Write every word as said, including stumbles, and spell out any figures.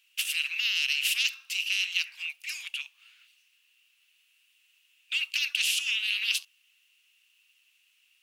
affermare i fatti che egli ha compiuto, non tanto solo nella nostra